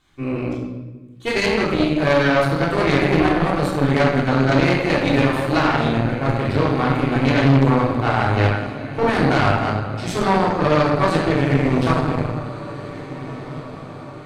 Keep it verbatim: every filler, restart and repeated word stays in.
mh, chiedendovi, eh, ascoltatori, avete mai provato a scollegarvi dalla rete a vivere offline per qualche giorno anche in maniera involontaria? Come è andata? Ci sono uh, cose che avete rinunciato?